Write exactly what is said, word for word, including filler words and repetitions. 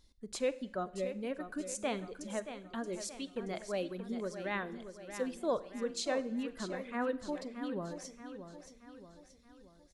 The turkey gobbler never could stand it to have others speak in that way when he was around, so he thought he would show the newcomer how important he was.